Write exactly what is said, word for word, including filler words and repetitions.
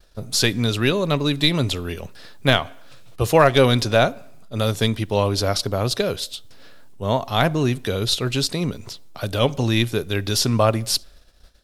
Satan is real, and I believe demons are real. Now, before I go into that, another thing people always ask about is ghosts. Well, I believe ghosts are just demons. I don't believe that they're disembodied spirits.